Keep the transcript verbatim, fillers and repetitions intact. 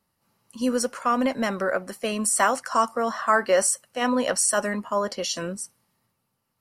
He was a prominent member of the famed South Cockerell-Hargis family of Southern politicians.